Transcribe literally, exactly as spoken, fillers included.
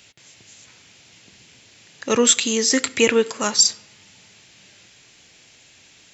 русский язык первый класс